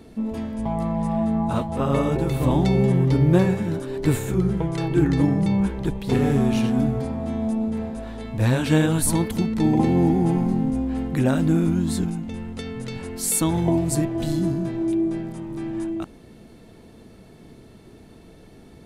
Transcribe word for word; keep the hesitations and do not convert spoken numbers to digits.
À pas de vent, de mer, de feu, de loup, de piège, bergère sans troupeau, glaneuse sans épis.